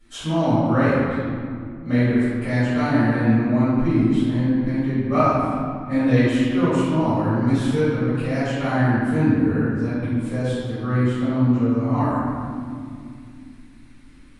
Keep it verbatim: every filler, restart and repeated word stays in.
small grate made of cast iron in one piece and painted buff, and a still smaller misfit of a cast iron fender that confessed the gray stones of the hearth.